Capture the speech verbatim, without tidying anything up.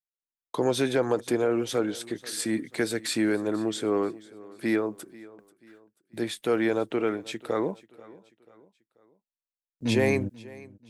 ¿Cómo se llama el dinosaurios que, exhi- que se exhibe en el Museo Field de Historia Natural en Chicago? Jane Mm,